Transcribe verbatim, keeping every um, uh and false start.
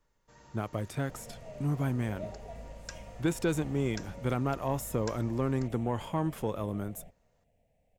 Not by text, nor by man. This doesn't mean that I'm not also unlearning the more harmful elements